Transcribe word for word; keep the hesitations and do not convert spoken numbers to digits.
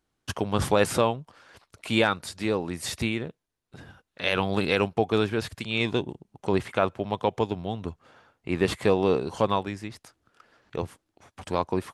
com uma seleção que antes dele existir eram, eram poucas as vezes que tinha ido qualificado para uma Copa do Mundo. E desde que ele, Ronaldo existe, ele, Portugal qualificou